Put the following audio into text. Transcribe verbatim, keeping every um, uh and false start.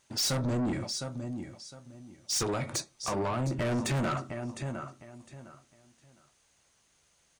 Submenu. Submenu. Submenu. Select Align Antenna. Antenna. Antenna.